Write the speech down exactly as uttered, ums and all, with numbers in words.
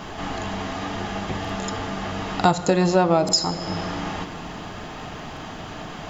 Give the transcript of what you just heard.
авторизоваться